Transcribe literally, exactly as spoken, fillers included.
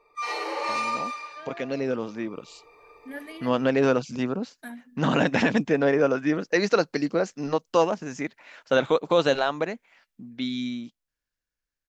No, porque no he leído los libros. ¿No has leído? No, no he leído los libros. Ah, No, lamentablemente no he leído los libros. He visto las películas, no todas, es decir, o sea, de los Jue- Juegos del Hambre vi